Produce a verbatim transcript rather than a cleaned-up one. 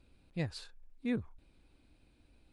Yes, you.